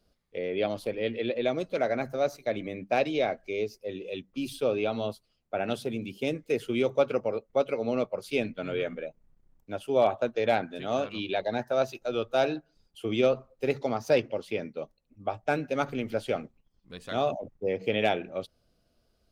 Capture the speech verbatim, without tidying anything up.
Eh, digamos, el, el, el aumento de la canasta básica alimentaria, que es el, el piso, digamos, para no ser indigente, subió cuatro coma uno por ciento en noviembre. Una suba bastante grande, ¿no? Sí, claro. Y la canasta básica total subió tres coma seis por ciento. Bastante más que la inflación, ¿no? En general. O sea,